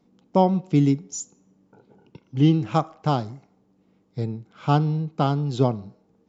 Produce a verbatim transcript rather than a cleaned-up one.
Tom Phillips Lim Hak Tai and Han Tan Juan